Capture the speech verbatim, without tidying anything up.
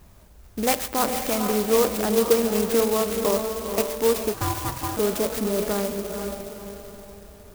Black spots can be roads undergoing major work or exposed to projects nearby.